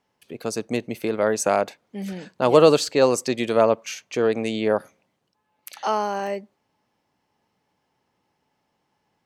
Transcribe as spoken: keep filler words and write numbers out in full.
because it made me feel very sad. Mm-hmm. Now, yeah. what other skills did you develop during the year? Uh,